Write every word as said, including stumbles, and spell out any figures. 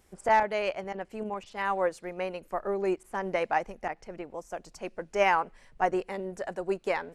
Saturday, and then a few more showers remaining for early Sunday, but I think the activity will start to taper down by the end of the weekend.